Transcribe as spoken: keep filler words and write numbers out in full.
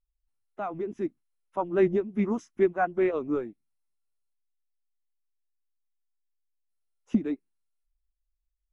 Tạo miễn dịch, phòng lây nhiễm virus viêm gan B ở người. Chỉ định